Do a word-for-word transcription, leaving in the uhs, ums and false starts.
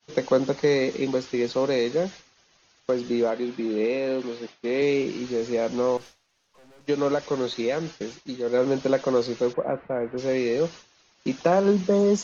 Te cuento que investigué sobre ella, pues vi varios videos, no sé qué, y yo decía, no, yo no la conocía antes, y yo realmente la conocí fue a través de ese video, y tal vez